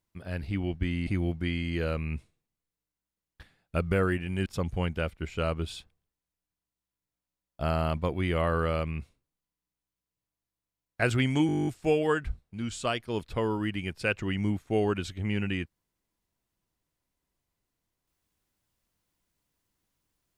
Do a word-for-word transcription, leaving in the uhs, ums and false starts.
and he will be he will be um, uh, buried in it at some point after Shabbos. Uh, but we are, um, as we move forward, new cycle of Torah reading, et cetera. We move forward as a community.